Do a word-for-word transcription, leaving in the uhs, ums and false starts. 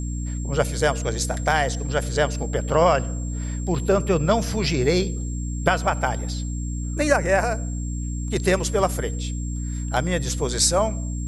como já fizemos com as estatais, como já fizemos com o petróleo. Portanto, eu não fugirei das batalhas, nem da guerra que temos pela frente. A minha disposição